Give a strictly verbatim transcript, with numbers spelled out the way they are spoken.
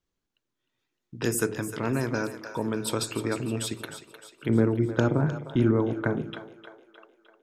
Desde temprana edad comenzó a estudiar música, primero guitarra y luego canto.